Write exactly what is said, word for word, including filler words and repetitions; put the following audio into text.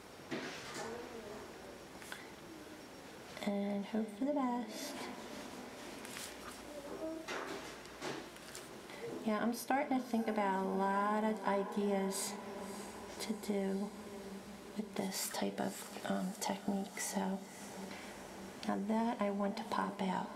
and hope for the best. Yeah, I'm starting to think about a lot of ideas to do with this type of um, technique. So now that I want to pop out.